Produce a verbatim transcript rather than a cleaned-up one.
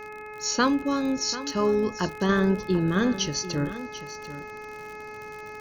Someone stole a bank in Manchester.